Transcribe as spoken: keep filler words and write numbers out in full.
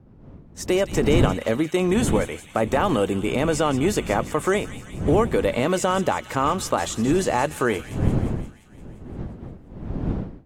Stay up to date on everything newsworthy by downloading the Amazon Music app for free or go to amazon dot com slash news ad free.